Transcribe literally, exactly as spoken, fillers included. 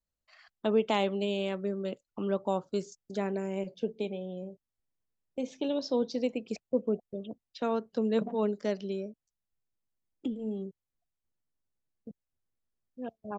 अभी टाइम नहीं है, अभी मैं हम लोग को ऑफिस जाना है, छुट्टी नहीं है। तो इसके लिए मैं सोच रही थी किसको पूछूं। अच्छा तुमने फोन कर लिए। हम्म। हाँ,